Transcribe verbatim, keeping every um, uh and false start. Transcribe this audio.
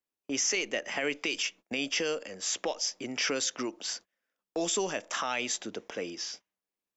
He said that heritage, nature and sports interest groups also have ties to the place.